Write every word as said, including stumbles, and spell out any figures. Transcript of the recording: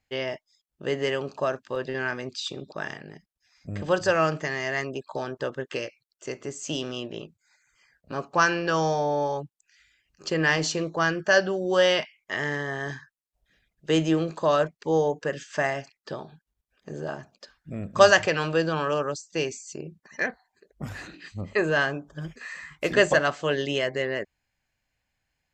vedere un corpo di una venticinquenne, che Mm. forse non te ne rendi conto perché siete simili, ma quando ce n'hai cinquantadue, eh, vedi un corpo perfetto, esatto, Mm, mm. cosa che non vedono loro stessi. Esatto. E Sì, questa è poi la follia delle...